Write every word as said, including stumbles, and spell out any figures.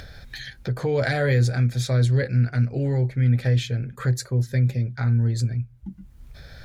The core areas emphasize written and oral communication, critical thinking, and reasoning.